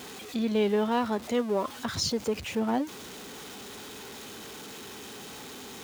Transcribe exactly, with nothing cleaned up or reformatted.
Il est le rare témoin architectural.